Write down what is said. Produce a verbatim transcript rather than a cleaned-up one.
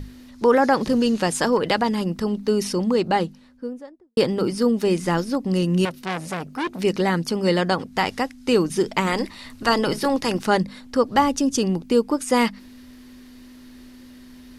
Bộ Lao động Thương binh và Xã hội đã ban hành thông tư số mười bảy hướng dẫn thực hiện nội dung về giáo dục nghề nghiệp và giải quyết việc làm cho người lao động tại các tiểu dự án và nội dung thành phần thuộc ba chương trình mục tiêu quốc gia